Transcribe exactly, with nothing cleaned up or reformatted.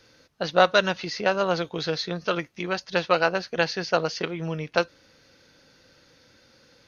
Es va beneficiar de les acusacions delictives tres vegades gràcies a la seva immunitat.